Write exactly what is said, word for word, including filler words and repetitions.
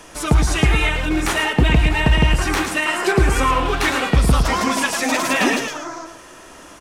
So we shady at them is that back in that ass, she was asking his own. What kind of a fucking possession is that?